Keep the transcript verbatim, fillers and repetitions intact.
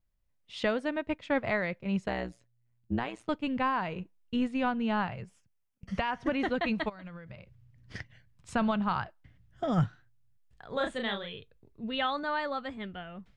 shows him a picture of Eric, and he says, nice looking guy, easy on the eyes. That's what he's looking for in a roommate. Someone hot. Huh. Listen, Ellie, we all know I love a himbo.